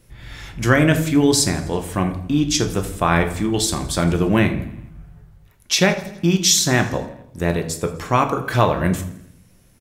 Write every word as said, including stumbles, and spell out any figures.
Drain a fuel sample from each of the five fuel sumps under the wing. Check each sample that it's the proper color and